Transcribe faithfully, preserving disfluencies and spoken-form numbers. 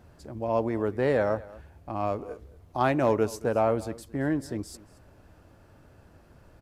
And while we were there, uh, I noticed that I was experiencing